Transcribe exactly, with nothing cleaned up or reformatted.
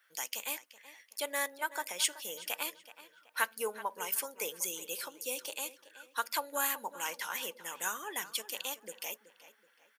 tại cái ác, cho nên nó có thể xuất hiện cái ác, hoặc dùng một loại phương tiện gì để khống chế cái ác, hoặc thông qua một loại thỏa hiệp nào đó làm cho cái ác được cải